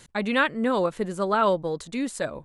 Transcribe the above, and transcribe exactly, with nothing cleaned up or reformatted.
I do not know if it is allowable to do so.